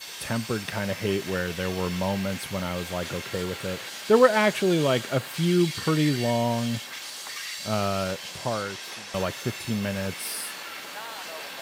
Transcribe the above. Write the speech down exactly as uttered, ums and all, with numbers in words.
tempered kind of hate where there were moments when I was like okay with it. There were actually like a few pretty long uh, parts, you know, like fifteen minutes,